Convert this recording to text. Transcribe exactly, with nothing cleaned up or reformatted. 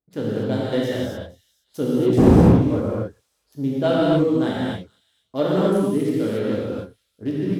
Chandrakant Sandesh Smita Naik Arnav Sudesh Talekar Ritwik